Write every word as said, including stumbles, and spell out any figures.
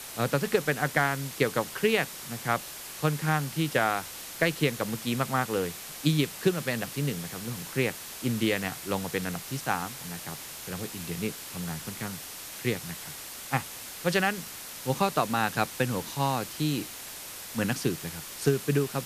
แต่ถ้าเกิดเป็นอาการเกี่ยวกับเครียดนะครับค่อนข้างที่จะใกล้เคียงกับเมื่อกี้มากๆเลยอียิปต์ขึ้นมาเป็นอันดับที่หนึ่งนะครับเรื่องของเครียดอินเดียเนี่ยลงมาเป็นอันดับที่สามนะครับแสดงว่าอินเดียนี่ทำงานค่อนข้างเครียดนะครับอ่ะเพราะฉะนั้นหัวข้อต่อมาครับเป็นหัวข้อที่เหมือนนักสืบเลยครับสืบไปดูครับ